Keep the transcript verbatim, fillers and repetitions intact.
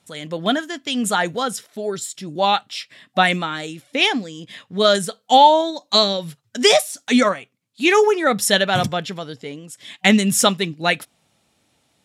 But one of the things I was forced to watch by my family was all of this. You're right. You know when you're upset about a bunch of other things and then something like